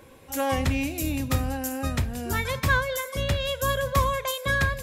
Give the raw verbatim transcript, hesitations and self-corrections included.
கனிவ